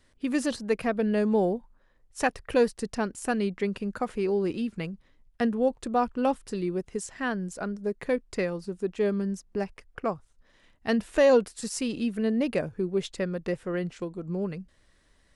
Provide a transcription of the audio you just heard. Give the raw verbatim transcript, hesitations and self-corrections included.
He visited the cabin no more, sat close to Tant Sunny drinking coffee all the evening, and walked about loftily with his hands under the coat-tails of the German's black cloth, and failed to see even a nigger who wished him a deferential good morning.